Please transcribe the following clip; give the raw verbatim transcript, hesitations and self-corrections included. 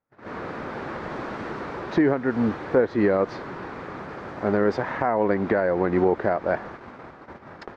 two hundred thirty yards, and there is a howling gale when you walk out there.